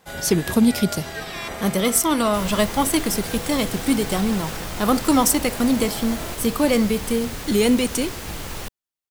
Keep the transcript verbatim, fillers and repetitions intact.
C'est le premier critère. Intéressant Laure, j'aurais pensé que ce critère était plus déterminant. Avant de commencer ta chronique Delphine, c'est quoi les N B T ? Les N B T ?